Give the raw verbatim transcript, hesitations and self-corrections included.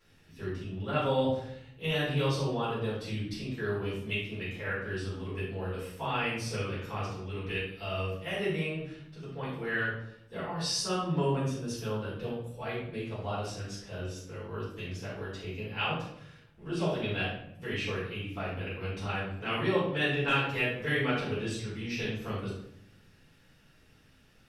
thirteen level, and he also wanted them to tinker with making the characters a little bit more defined, so that caused a little bit of editing to the point where there are some moments in this film that don't quite make a lot of sense because there were things that were taken out, resulting in that very short eighty-five minute runtime. Now, Real Men did not get very much of a distribution from the